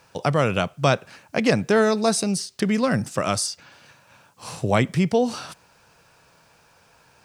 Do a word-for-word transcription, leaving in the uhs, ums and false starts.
I brought it up. But again, there are lessons to be learned for us white people.